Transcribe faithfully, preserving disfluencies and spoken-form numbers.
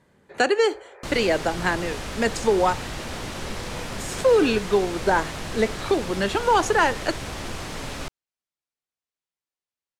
Startade vi fredagen här nu med två fullgoda lektioner som var sådär